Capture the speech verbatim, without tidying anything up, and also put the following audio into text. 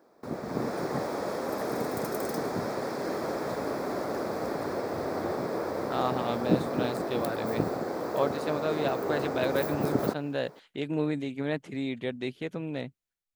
हाँ हाँ, मैंने सुना है इसके बारे में। और जैसे मतलब ये आपको ऐसी बायोग्राफी मूवी पसंद है, एक मूवी देखी मैंने, थ्री इडियट, देखी है तुमने?